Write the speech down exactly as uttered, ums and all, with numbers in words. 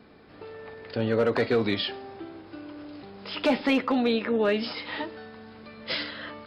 Então e agora o que é que ele diz? Quer sair comigo hoje?